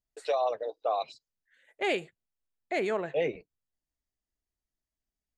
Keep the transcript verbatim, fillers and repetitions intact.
Nyt se on alkanut taas. Ei, ei ole. Ei.